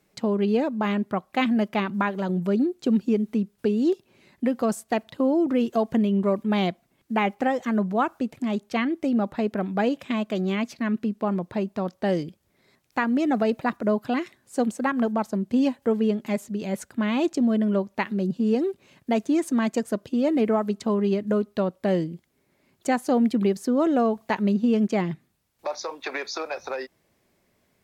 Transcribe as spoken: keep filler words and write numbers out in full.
Victoria បានប្រកាសនៅការបើកឡើងវិញជំហានទីពីរឬក៏ Step two Reopening Roadmap ដែលត្រូវអនុវត្តពីថ្ងៃច័ន្ទទីម្ភៃប្រាំបីខែកញ្ញាឆ្នាំពីរពាន់ម្ភៃតទៅតើមានអ្វីផ្លាស់ប្ដូរខ្លះសូមស្ដាប់នៅបទសម្ភាសន៍រវាង เอส บี เอส ខ្មែរជាមួយនឹងលោកតាក់មេងហៀងដែលជាសមាជិកសភានៃរដ្ឋ Victoria ដូចតទៅចាសសូមជម្រាបសួរលោកតាក់មេងហៀងចាបាទសូមជម្រាបសួរអ្នកស្រី